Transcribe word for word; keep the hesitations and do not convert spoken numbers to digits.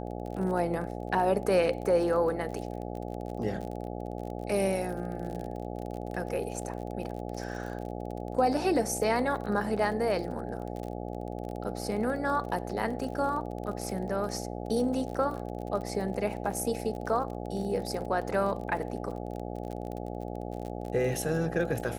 Bueno, a ver, te, te digo una a ti. Ya. Eh, ok, está. Mira. ¿Cuál es el océano más grande del mundo? Opción uno, Atlántico. Opción dos, Índico. Opción tres, Pacífico. Y opción cuatro, Ártico. Esa creo que está